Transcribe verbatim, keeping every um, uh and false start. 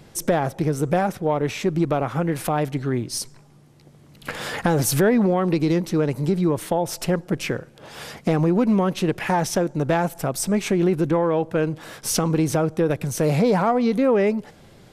this bath because the bath water should be about one hundred five degrees. And it's very warm to get into, and it can give you a false temperature. And we wouldn't want you to pass out in the bathtub, so make sure you leave the door open. Somebody's out there that can say, hey, how are you doing?